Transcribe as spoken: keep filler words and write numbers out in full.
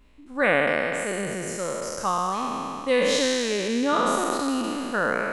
Rick is calling. There should be no such need for